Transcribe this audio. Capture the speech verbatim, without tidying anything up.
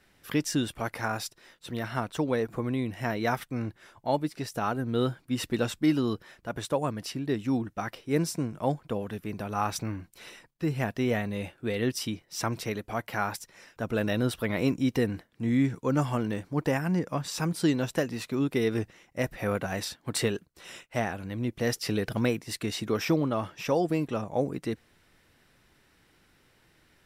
fritidspodcast, som jeg har to af på menuen her i aften. Og vi skal starte med Vi spiller spillet, der består af Mathilde Juel Bak Jensen og Dorte Winther Larsen. Det her det er en reality-samtale-podcast, der blandt andet springer ind i den nye, underholdende, moderne og samtidig nostalgiske udgave af Paradise Hotel. Her er der nemlig plads til dramatiske situationer, sjove vinkler og et